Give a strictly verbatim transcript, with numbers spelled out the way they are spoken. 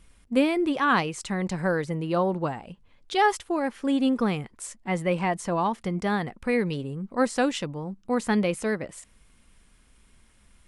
Then the eyes turned to hers in the old way, just for a fleeting glance, as they had so often done at prayer meeting or sociable or Sunday service.